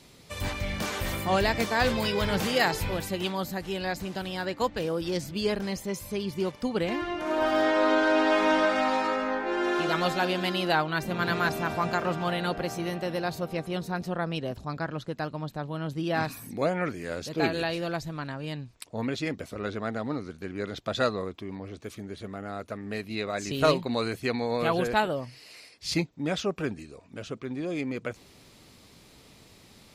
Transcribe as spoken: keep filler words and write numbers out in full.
Hola, ¿qué tal? Muy buenos días. Pues seguimos aquí en la sintonía de COPE. Hoy es viernes, es seis de octubre. Y damos la bienvenida una semana más a Juan Carlos Moreno, presidente de la Asociación Sancho Ramírez. Juan Carlos, ¿qué tal? ¿Cómo estás? Buenos días. Buenos días. ¿Qué tal ha ido la semana? ¿Bien? Hombre, sí, empezó la semana, bueno, desde el viernes pasado, que tuvimos este fin de semana tan medievalizado, sí, como decíamos. ¿Te ha gustado? Eh, sí, me ha sorprendido. Me ha sorprendido y me parece